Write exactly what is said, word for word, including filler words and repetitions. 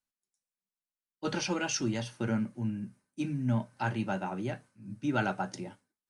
Otras obras suyas fueron un "Himno a Rivadavia", "Viva la Patria!